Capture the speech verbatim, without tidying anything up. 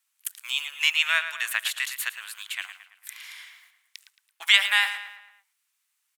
Ninive bude za čtyřicet dnů zničeno. Uběhne